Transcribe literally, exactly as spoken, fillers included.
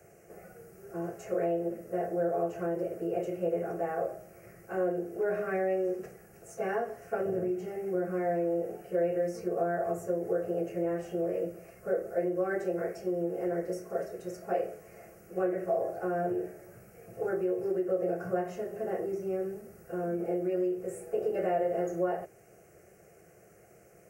uh, terrain that we're all trying to be educated about. Um, we're hiring staff from the region. We're hiring curators who are also working internationally. We're enlarging our team and our discourse, which is quite wonderful. Um, we're be, we'll be building a collection for that museum, um, and really just thinking about it as what